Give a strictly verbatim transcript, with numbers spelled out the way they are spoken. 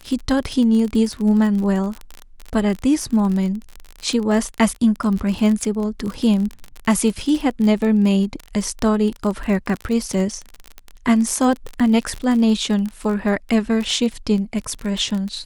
He thought he knew this woman well, but at this moment she was as incomprehensible to him as if he had never made a study of her caprices and sought an explanation for her ever-shifting expressions.